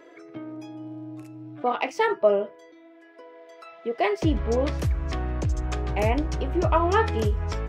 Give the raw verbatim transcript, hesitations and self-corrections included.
For example, you can see bulls, and if you are lucky,